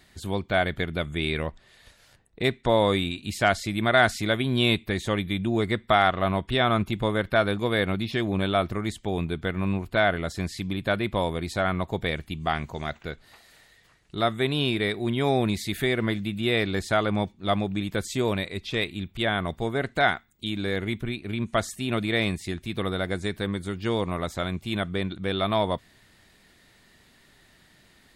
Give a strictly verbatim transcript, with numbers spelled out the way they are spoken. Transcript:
svoltare per davvero. E poi i sassi di Marassi, la vignetta, i soliti due che parlano, piano antipovertà del governo, dice uno e l'altro risponde: per non urtare la sensibilità dei poveri saranno coperti i bancomat. L'Avvenire, Unioni, si ferma il D D L, sale mo- la mobilitazione e c'è il piano povertà. Il ripri- rimpastino di Renzi è il titolo della Gazzetta del Mezzogiorno, la Salentina ben- Bellanova